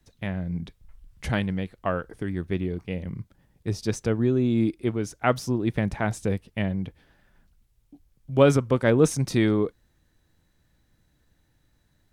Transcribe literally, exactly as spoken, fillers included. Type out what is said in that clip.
and trying to make art through your video game is just a really, it was absolutely fantastic, and was a book I listened to